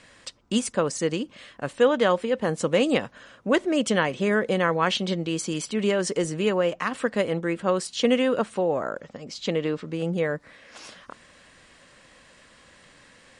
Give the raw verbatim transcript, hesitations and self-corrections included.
East Coast city of Philadelphia, Pennsylvania. With me tonight here in our Washington, D C studios is V O A Africa in Brief host Chinedu Afor. Thanks, Chinedu, for being here.